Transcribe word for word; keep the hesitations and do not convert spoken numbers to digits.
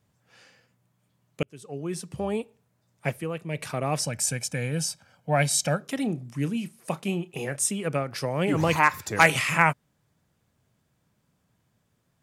But there's always a point, I feel like my cutoff's like six days, where I start getting really fucking antsy about drawing. You I'm like, have to. I have